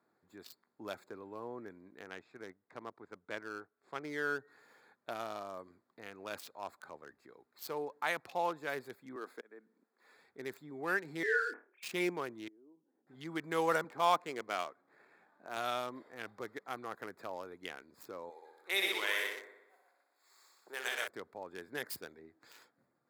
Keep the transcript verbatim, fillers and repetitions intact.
just left it alone, and, and I should have come up with a better, funnier, um, and less off-color joke. So I apologize if you were offended. And if you weren't here, shame on you. You would know what I'm talking about. Um, and, but I'm not going to tell it again. So anyway, then I'd have to apologize next Sunday.